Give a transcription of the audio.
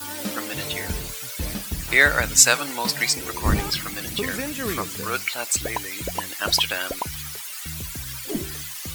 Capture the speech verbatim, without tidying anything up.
from Miniature. Here are the seven most recent recordings from Miniature from Roodsplaats Lely in Amsterdam.